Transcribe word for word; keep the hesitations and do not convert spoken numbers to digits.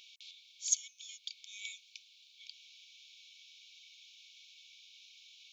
Свинья тупая.